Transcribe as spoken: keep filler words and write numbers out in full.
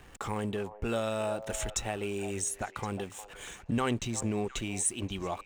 kind of Blur, the Fratellis, that kind of nineties, noughties indie rock.